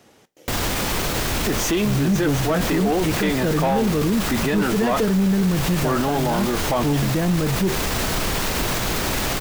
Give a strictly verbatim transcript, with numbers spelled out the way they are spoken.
It seems as if what the old king had called beginner's luck were no longer functioning.